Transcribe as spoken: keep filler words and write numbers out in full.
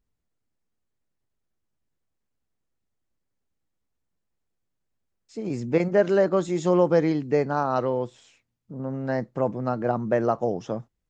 Sì, svenderle così solo per il denaro s- non è proprio una gran bella cosa.